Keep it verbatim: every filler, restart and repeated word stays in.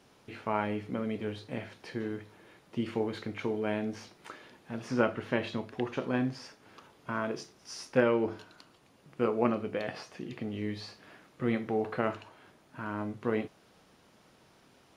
five millimeter f two defocus control lens. And this is a professional portrait lens, and it's still the one of the best that you can use. Brilliant bokeh, um, brilliant